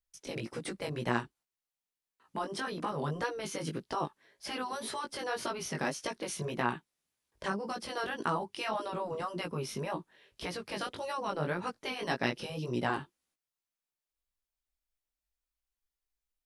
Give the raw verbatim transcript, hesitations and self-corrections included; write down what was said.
시스템이 구축됩니다. 먼저 이번 원단 메시지부터 새로운 수어 채널 서비스가 시작됐습니다. 다국어 채널은 아홉 개의 언어로 운영되고 있으며 계속해서 통역 언어를 확대해 나갈 계획입니다.